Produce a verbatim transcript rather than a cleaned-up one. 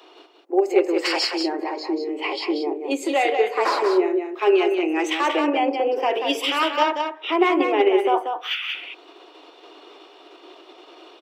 모세도 사십 년, 사십 년, 사십 년, 이스라엘도 사십 년, 광야 생활, 사백 년 정사리, 이 사가 하나님 안에서